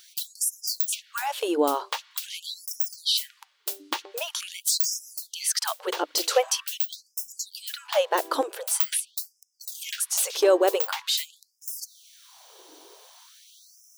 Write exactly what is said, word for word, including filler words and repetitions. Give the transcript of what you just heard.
Wherever you are. Meetly desktop with up to twenty people. You can play back conferences. Thanks to secure web encryption.